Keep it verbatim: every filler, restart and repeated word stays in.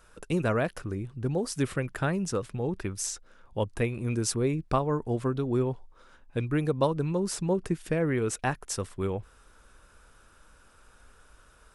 Indirectly, the most different kinds of motives obtain in this way power over the will, and bring about the most multifarious acts of will.